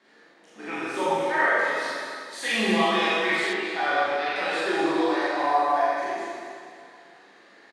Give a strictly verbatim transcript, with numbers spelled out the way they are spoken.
Because the zombie characters seem like they're pretty uh, they kind of still look like they are effective.